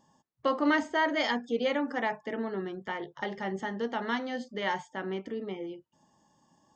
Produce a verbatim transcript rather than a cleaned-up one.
Poco más tarde adquirieron carácter monumental, alcanzando tamaños de hasta metro y medio.